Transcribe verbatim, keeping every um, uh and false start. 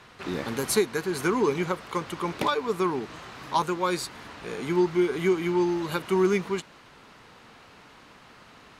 Yeah. And that's it. That is the rule, and you have to comply with the rule. Otherwise, uh, you will be you you will have to relinquish